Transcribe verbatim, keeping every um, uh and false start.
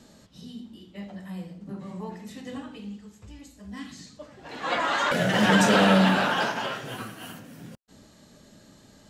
He, uh, I, we were walking through the lobby and he goes, there's the mat. and, uh,